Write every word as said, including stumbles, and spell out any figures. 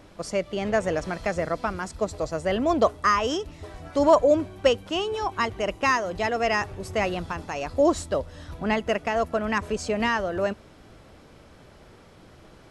Posee tiendas de las marcas de ropa más costosas del mundo. Ahí tuvo un pequeño altercado, ya lo verá usted ahí en pantalla, justo un altercado con un aficionado. Lo